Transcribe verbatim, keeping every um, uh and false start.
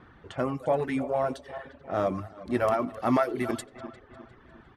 tone quality you want. Um, you know, I, I might even